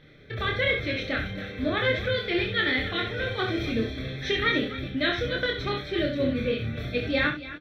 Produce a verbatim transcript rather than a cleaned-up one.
পাচারের চেষ্টা মহারাষ্ট্র ও তেলেঙ্গানায় পাঠানোর কথা ছিল, সেখানে নাশকতার ছক ছিল জঙ্গিদের। একটি